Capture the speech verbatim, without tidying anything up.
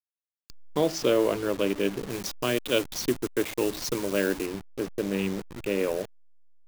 Also unrelated, in spite of superficial similarity, is the name Gale.